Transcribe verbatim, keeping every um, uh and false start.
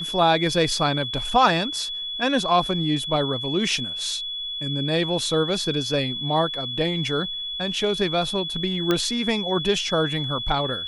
The flag is a sign of defiance and is often used by revolutionists. In the naval service, it is a mark of danger and shows a vessel to be receiving or discharging her powder.